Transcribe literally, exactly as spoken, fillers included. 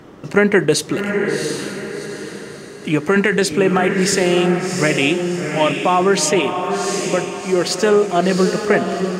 Printer display. Your printer display might be saying ready or power save, but you're still unable to print.